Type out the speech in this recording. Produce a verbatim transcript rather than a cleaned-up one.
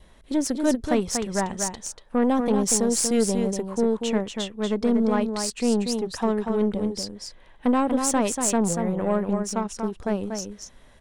It is a good place to rest, for nothing is so soothing as a cool church where the dim light streams through colored windows, and out of sight somewhere an organ softly plays.